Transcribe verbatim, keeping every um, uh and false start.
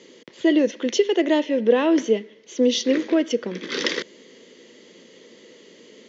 салют включи фотографию в браузе смешным котиком